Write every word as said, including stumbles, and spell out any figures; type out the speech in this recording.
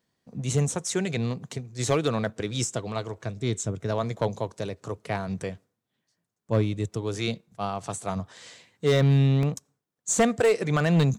di sensazione che, non, che di solito non è prevista, come la croccantezza, perché da quando qua un cocktail è croccante, poi detto così fa, fa strano. Ehm, sempre rimanendo in,